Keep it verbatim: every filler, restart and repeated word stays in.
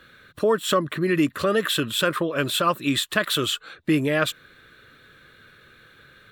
Reports some community clinics in Central and Southeast Texas being asked